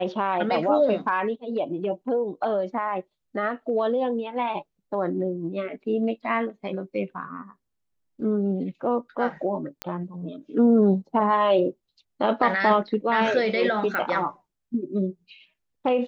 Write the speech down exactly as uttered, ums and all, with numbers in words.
ใช่แต่ว่ามันไม่พุ่งไฟฟ้านี่แค่เหยียบนิดเดียวพึ่งเออใช่นะกลัวเรื่องเนี้ยแหละส่วนหนึ่งเนี่ยที่ไม่กล้าใช้รถไฟฟ้าอืมก็ก็กลัค่ะวเหมือนกันตรงเนี้ยอืมใช่แล้วปอปแต่นะอคิดว่านะเคยได้ยังไงลองขับยังคิดจะออกอืมอืมไฟ